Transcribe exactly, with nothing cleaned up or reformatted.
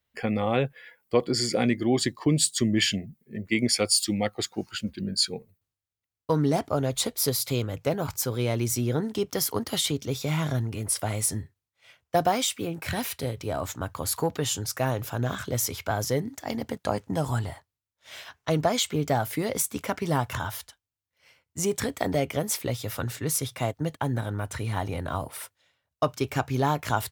Kanal. Dort ist es eine große Kunst zu mischen, im Gegensatz zu makroskopischen Dimensionen. Um Lab-on-a-Chip-Systeme dennoch zu realisieren, gibt es unterschiedliche Herangehensweisen. Dabei spielen Kräfte, die auf makroskopischen Skalen vernachlässigbar sind, eine bedeutende Rolle. Ein Beispiel dafür ist die Kapillarkraft. Sie tritt an der Grenzfläche von Flüssigkeit mit anderen Materialien auf. Ob die Kapillarkraft